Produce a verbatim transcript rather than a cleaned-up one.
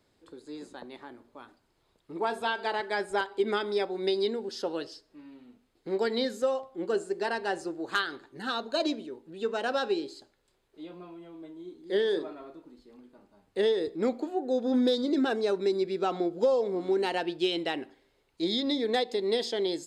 tuzizane hano kwanza ngo azagaragaza impamyabumenyi n'ubushobozi ngo nizo ngo zigaragaza ubuhanga ntabwo ari byo ibyo barababesha iyo mpamyabumenyi yisobanura abadukurikiye muri kano kanya eh ni ukuvuga ubumenyi n'impamyabumenyi biba mu bwonko umuntu arabigendana iyi ni United Nations